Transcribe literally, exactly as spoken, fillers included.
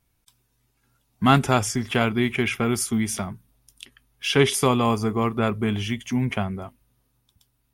من تحصیل کردهی کشور سوئیسم. شش سال آزگار در بلژیک جون کندم.